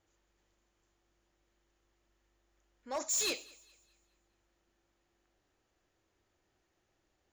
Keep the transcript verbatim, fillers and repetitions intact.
молчи